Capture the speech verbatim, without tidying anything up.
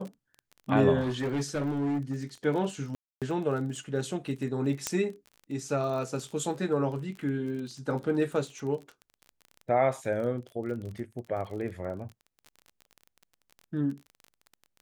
Mais euh, j'ai récemment eu des expériences où je vois des gens dans la musculation qui étaient dans l'excès et ça, ça se ressentait dans leur vie que c'était un peu néfaste, tu vois. Ça, c'est un problème dont il faut parler vraiment. Hmm.